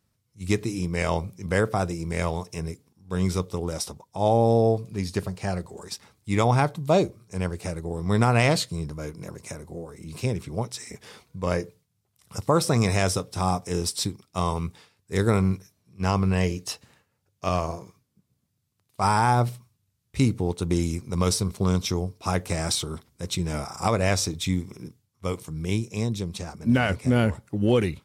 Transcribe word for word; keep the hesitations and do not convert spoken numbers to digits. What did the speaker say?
you get the email, you verify the email, and it brings up the list of all these different categories. You don't have to vote in every category. And we're not asking you to vote in every category. You can if you want to. But the first thing it has up top is to, um, they're going to nominate uh, five people to be the most influential podcaster that you know. I would ask that you vote for me and Jim Chapman. No, no, Woody.